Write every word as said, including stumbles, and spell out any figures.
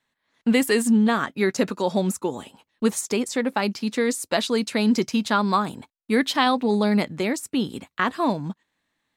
This is not your typical homeschooling. With state-certified teachers specially trained to teach online, your child will learn at their speed, at home,